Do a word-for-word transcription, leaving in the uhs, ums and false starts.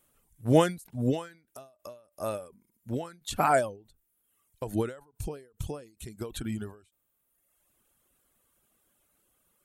one one uh, uh, uh, one child of whatever player play can go to the university.